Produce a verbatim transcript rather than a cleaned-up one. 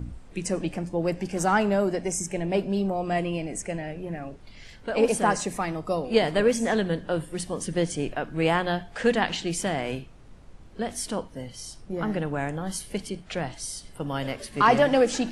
be totally comfortable with, because I know that this is going to make me more money and it's going to, you know, but also, if that's your final goal. Yeah, there is an element of responsibility. Uh, Rihanna could actually say, let's stop this. Yeah. I'm going to wear a nice fitted dress for my next video. I don't know if she